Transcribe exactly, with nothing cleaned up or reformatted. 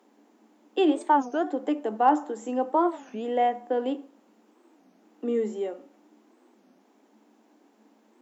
It is faster to take the bus to Singapore Philatelic Museum.